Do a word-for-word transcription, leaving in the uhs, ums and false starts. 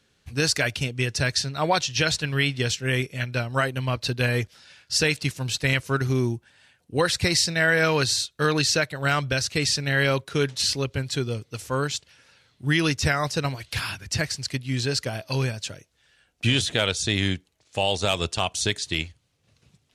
this guy can't be a Texan. I watched Justin Reed yesterday, and I'm writing him up today. Safety from Stanford, who worst case scenario is early second round. Best case scenario could slip into the, the first. Really talented. I'm like, God, the Texans could use this guy. Oh, yeah, that's right. You just got to see who falls out of the top sixty.